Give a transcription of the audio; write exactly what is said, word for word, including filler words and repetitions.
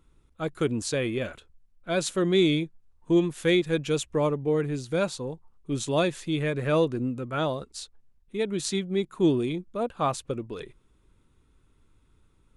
I couldn't say yet. As for me, whom fate had just brought aboard his vessel, whose life he had held in the balance, he had received me coolly but hospitably.